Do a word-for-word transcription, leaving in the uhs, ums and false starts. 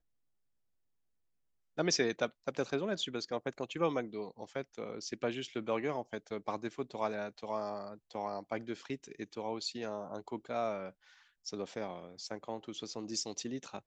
Non, mais c'est, t'as, t'as peut-être raison là-dessus, parce qu'en fait, quand tu vas au McDo, en fait, euh, c'est pas juste le burger, en fait. Euh, par défaut, tu auras, un, t'auras un pack de frites et tu auras aussi un, un Coca, euh, ça doit faire euh, cinquante ou soixante-dix centilitres.